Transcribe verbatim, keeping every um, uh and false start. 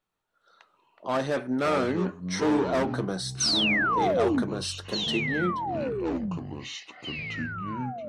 I have known true alchemists, the alchemist continued. The alchemist continued.